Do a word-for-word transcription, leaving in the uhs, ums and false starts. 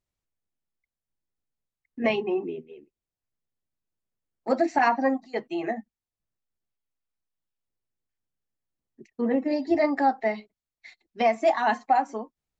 नहीं नहीं नहीं नहीं, वो तो सात रंग की होती है ना। सूरज तो एक ही रंग का होता है। वैसे आसपास हो।